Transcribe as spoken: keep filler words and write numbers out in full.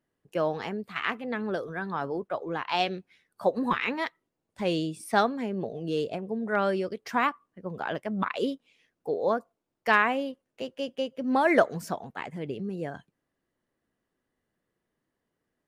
Chuồn em thả cái năng lượng ra ngoài vũ trụ là em khủng hoảng á, thì sớm hay muộn gì em cũng rơi vô cái trap, hay còn gọi là cái bẫy của cái cái cái cái cái mớ lộn xộn tại thời điểm bây giờ.